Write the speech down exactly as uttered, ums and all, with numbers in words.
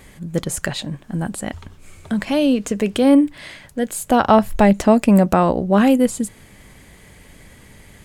the discussion, and that's it. Okay, to begin, let's start off by talking about why this is